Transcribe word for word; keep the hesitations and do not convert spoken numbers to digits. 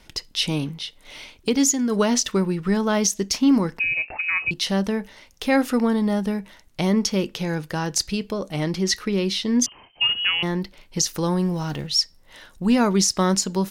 change. It is in the West where we realize the teamwork of each other, care for one another, and take care of God's people and His creations and His flowing waters. We are responsible